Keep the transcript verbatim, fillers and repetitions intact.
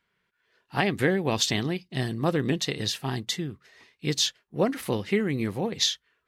I am very well, Stanley, and Mother Minta is fine too. It's wonderful hearing your voice.